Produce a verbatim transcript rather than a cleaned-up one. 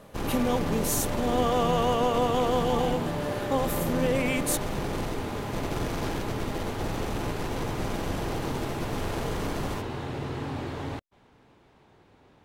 Can a whisper of freight